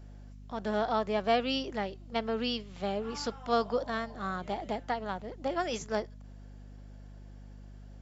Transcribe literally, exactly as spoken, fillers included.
or the or they are very like memory very super good one ah that that type lah that that one is like